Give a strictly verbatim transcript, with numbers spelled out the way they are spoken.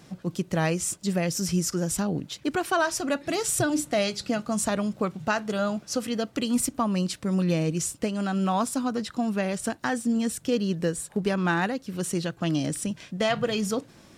o que traz diversos riscos à saúde. E para falar sobre a pressão estética em alcançar um corpo padrão, sofrida principalmente por mulheres, tenho na nossa roda de conversa as minhas queridas Ruby Amara, que vocês já conhecem, Débora Isoto,